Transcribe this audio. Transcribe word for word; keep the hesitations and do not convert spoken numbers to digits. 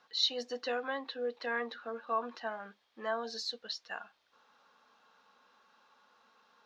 She is determined to return to her hometown, now as a superstar.